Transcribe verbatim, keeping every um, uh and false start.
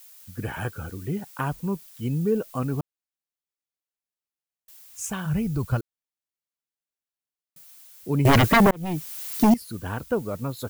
ग्राहकहरूले आफ्नो किनमेल अनुभव साह्रै दुःख उनीहरूका लागि केही सुधार त गर्न सक्छ।